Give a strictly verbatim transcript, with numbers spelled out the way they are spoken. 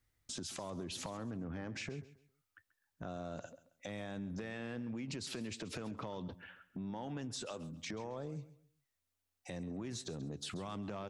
his father's farm in New Hampshire. Uh, and then we just finished a film called Moments of Joy and Wisdom. It's Ram Dass